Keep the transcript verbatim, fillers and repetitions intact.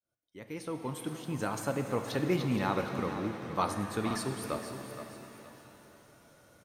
Jaké jsou konstrukční zásady pro předběžný návrh krovů vaznicových soustav?